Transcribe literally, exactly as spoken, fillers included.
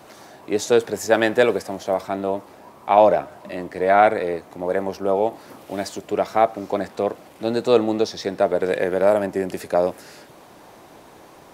Y esto es precisamente lo que estamos trabajando ahora, en crear, eh, como veremos luego, una estructura hub, un conector, donde todo el mundo se sienta verde, eh, verdaderamente identificado